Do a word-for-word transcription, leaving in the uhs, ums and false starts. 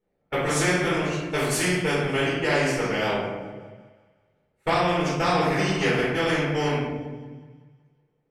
Apresenta-nos a visita de Maria a Isabel. Fala-nos da alegria daquele encontro.